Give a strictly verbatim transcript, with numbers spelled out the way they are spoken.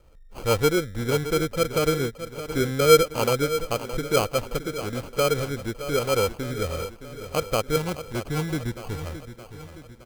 শহরের দিগন্ত রেখার কারণে চেন্নাইয়ের আমাদের ছাদ থেকে আকাশটাকে পরিষ্কার ভাবে দেখতে আমার অসুবিধা হয়, আর তাতে আমার প্রতিবন্ধী দিচ্ছে হয়।